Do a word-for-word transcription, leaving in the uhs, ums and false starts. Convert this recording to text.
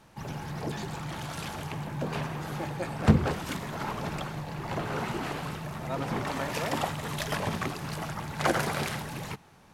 Para mas kita main, right?